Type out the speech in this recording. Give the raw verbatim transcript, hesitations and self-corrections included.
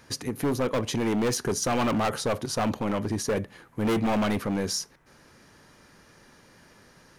It feels like opportunity missed because someone at Microsoft at some point obviously said, we need more money from this.